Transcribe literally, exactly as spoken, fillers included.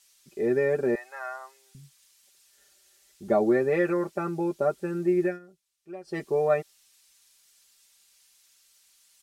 ederrena. Gau eder hortan botatzen dira klaseko hain